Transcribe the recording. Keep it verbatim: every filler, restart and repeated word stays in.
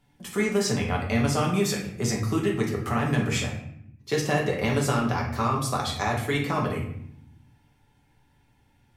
Free listening on Amazon Music is included with your Prime membership. Just head to amazon.com slash ad-free comedy